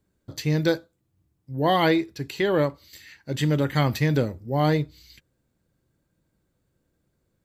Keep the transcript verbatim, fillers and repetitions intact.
Tanda Y to Kara at gmail dot com. Tanda Y